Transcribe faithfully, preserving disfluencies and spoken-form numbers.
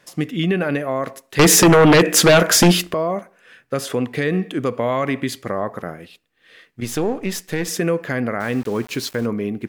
Mit ihnen eine Art Tessenow-Netzwerk sichtbar, das von Kent über Bari bis Prag reicht. Wieso ist Tessenow kein rein deutsches Phänomen geblieben?